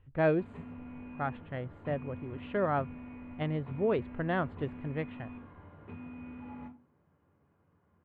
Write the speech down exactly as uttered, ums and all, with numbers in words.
Ghost, Crosstray said what he was sure of, and his voice pronounced his conviction.